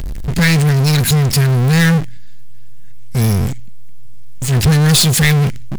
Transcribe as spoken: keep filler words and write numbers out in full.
preparing for a lot of content in there. Uh, if you're a Pro Wrestling fan,